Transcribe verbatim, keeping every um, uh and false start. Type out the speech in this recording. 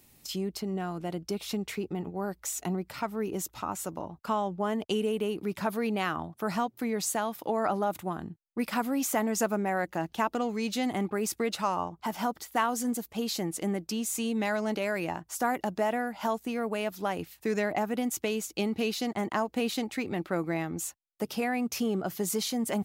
It's you to know that addiction treatment works and recovery is possible. Call one eight eight eight recovery now for help for yourself or a loved one. Recovery Centers of America, Capital Region, and Bracebridge Hall have helped thousands of patients in the D C, Maryland area start a better, healthier way of life through their evidence-based inpatient and outpatient treatment programs. The caring team of physicians and